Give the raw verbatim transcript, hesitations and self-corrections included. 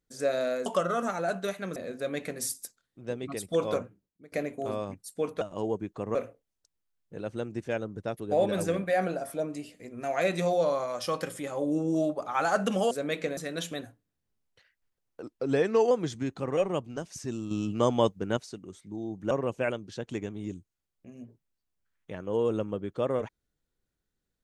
ذا قررها على قد ما احنا ذا ميكانيست، ذا ميكانيك، اه. ترانسبورتر، ميكانيك اه. وترانسبورتر. لا هو بيكرر. الافلام دي فعلا بتاعته هو جميله من قوي زمان يعني. بيعمل الافلام دي، النوعيه دي هو شاطر فيها، وعلى قد ما هو ذا ميكانيست ما زهقناش منها. لانه هو مش بيكررها بنفس النمط بنفس الاسلوب، لا، بيكررها فعلا بشكل جميل. مم. يعني هو لما بيكرر